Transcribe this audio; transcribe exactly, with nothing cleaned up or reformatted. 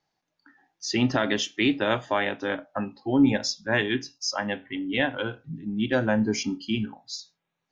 Zehn Tage später feierte "Antonias Welt" seine Premiere in den niederländischen Kinos.